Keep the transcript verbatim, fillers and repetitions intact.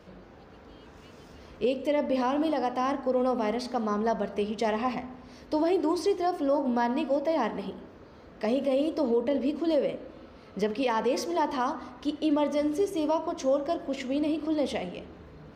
एक तरफ बिहार में लगातार कोरोना वायरस का मामला बढ़ते ही जा रहा है, तो वहीं दूसरी तरफ लोग मानने को तैयार नहीं। कहीं कहीं तो होटल भी खुले हुए, जबकि आदेश मिला था कि इमरजेंसी सेवा को छोड़कर कुछ भी नहीं खुलना चाहिए।